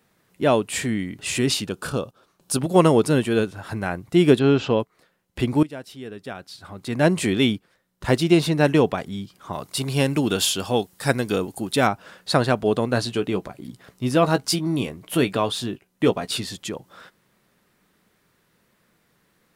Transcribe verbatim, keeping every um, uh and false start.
要去学习的课。只不过呢，我真的觉得很难。第一个就是说，评估一家企业的价值。好，简单举例，台积电现在六百一，好，今天录的时候看那个股价上下波动，但是就六百一。你知道它今年最高是六百七十九。